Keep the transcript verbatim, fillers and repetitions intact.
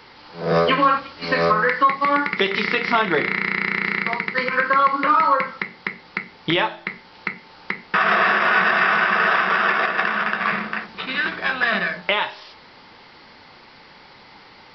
You want fifty-six hundred so far? fifty-six hundred. About three hundred thousand dollars. Yep. Choose a letter. S.